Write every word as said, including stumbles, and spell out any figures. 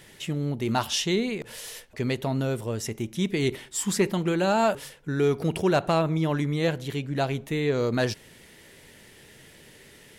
des marchés que met en œuvre cette équipe. Et sous cet angle-là, le contrôle n'a pas mis en lumière d'irrégularités majeures.